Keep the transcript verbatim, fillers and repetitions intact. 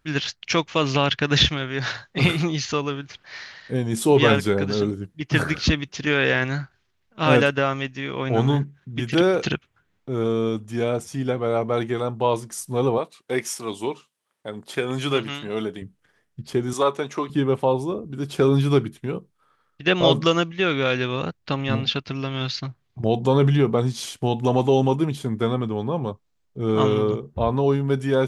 Bilir. Çok fazla arkadaşım övüyor. En iyisi olabilir. En iyisi o Bir bence, yani öyle arkadaşım diyeyim. bitirdikçe bitiriyor yani. Evet. Hala devam ediyor oynamaya. Onun bir Bitirip de bitirip. e, D L C ile beraber gelen bazı kısımları var. Ekstra zor. Yani challenge'ı Hı da hı. bitmiyor, öyle diyeyim. İçeri zaten çok iyi ve fazla. Bir de challenge'ı da bitmiyor. Bir de Ben modlanabiliyor galiba. Tam yanlış hatırlamıyorsam. modlanabiliyor. Ben hiç modlamada olmadığım için denemedim onu ama e, Anladım. ana oyun ve